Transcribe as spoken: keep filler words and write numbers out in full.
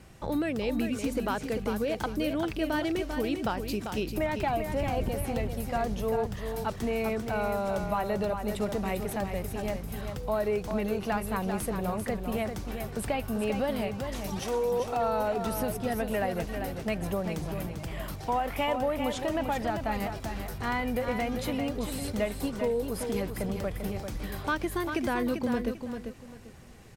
उमर ने बीबीसी से बात करते हुए अपने रोल के बारे में थोड़ी बातचीत की। मेरा कैरेक्टर है एक ऐसी लड़की का जो अपने वालिद और अपने छोटे भाई के साथ रहती है और एक मिडिल क्लास फैमिली से बिलोंग करती है। उसका एक नेबर है जो जिससे उसकी हर वक्त लड़ाई रहती है, नेक्स्ट डोर नेबर, और खैर वो एक मुश्किल में पड़ जाता है एंड इवेंचुअली उस लड़की को उसकी हेल्प करनी पड़ती है। पाकिस्तान के दारुल हुकूमत